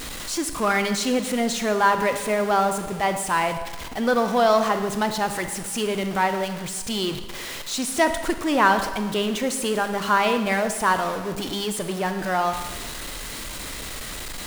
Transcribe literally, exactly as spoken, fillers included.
Chiscorn, and she had finished her elaborate farewells at the bedside, and little Hoyle had with much effort succeeded in bridling her steed. She stepped quickly out and gained her seat on the high, narrow saddle with the ease of a young girl.